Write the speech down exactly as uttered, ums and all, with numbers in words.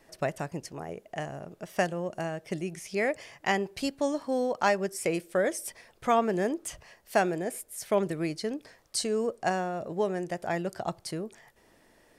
by talking to my uh, fellow uh, colleagues here, and people who I would say first, prominent feminists from the region to uh, women that I look up to.